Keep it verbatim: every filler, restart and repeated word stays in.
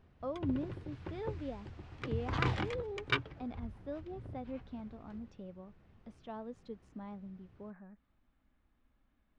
Oh, Missus Sylvia, here I is. And as Sylvia set her candle on the table, Estralla stood smiling before her.